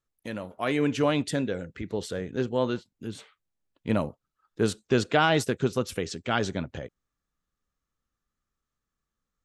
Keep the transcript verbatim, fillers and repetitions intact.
you know, are you enjoying Tinder? And people say, there's, well, there's, there's, you know, there's, there's guys that, because let's face it, guys are going to pay.